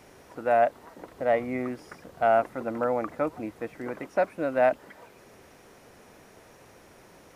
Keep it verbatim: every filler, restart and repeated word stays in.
to that that I use uh, for the Merwin kokanee fishery. With the exception of that,